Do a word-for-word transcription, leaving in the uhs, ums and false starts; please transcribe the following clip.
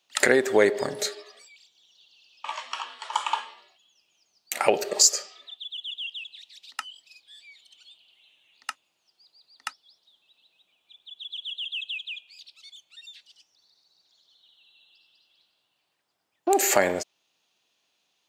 Create waypoint. Outpost. No, fajne.